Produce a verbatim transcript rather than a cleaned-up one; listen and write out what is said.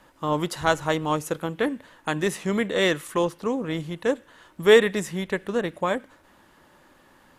uh, which has high moisture content, and this humid air flows through reheater where it is heated to the required